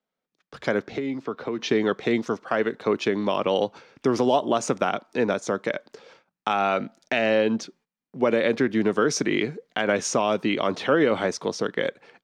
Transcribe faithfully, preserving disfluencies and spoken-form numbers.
kind of paying for coaching or paying for private coaching model, there was a lot less of that in that circuit. Um, and when I entered university and I saw the Ontario high school circuit,